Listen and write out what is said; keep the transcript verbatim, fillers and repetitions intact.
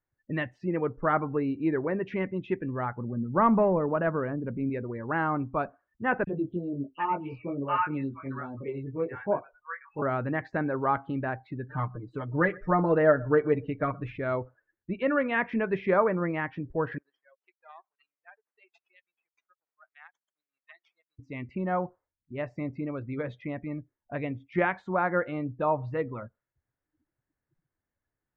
and that Cena would probably either win the championship and Rock would win the Rumble or whatever. It ended up being the other way around, but not that it became obvious going to WrestleMania, but it was a great hook for uh, the next time that Rock came back to the company. So a great promo there, a great way to kick off the show. The in-ring action of the show, in-ring action portion of the show, kicked off with the United States Championship triple threat match between then champion Santino. Yes, Santino was the U S champion against Jack Swagger and Dolph Ziggler.